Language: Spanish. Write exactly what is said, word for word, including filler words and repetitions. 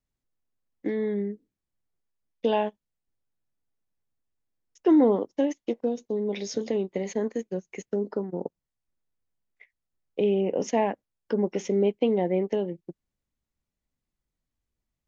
Mm, claro. Es como, ¿sabes qué juegos también me resultan interesantes? Los que son como, eh, o sea, como que se meten adentro de tu